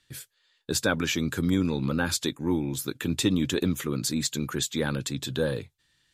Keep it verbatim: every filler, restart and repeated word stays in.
establishing communal monastic rules that continue to influence Eastern Christianity today.